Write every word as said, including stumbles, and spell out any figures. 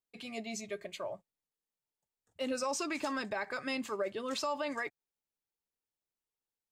making it easy to control. It has also become my backup main for regular solving, right